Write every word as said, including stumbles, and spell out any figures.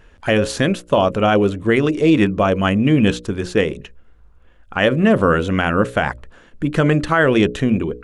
I have since thought that I was greatly aided by my newness to this age. I have never, as a matter of fact, become entirely attuned to it.